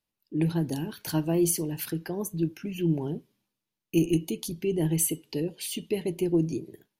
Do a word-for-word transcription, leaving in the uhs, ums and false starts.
Le radar travaille sur la fréquence de plus ou moins et est équipé d'un récepteur super-hétérodyne.